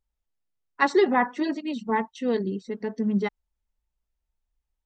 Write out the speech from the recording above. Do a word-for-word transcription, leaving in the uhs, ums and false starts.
আসলে ভার্চুয়াল জিনিস ভার্চুয়ালি, সেটা তুমি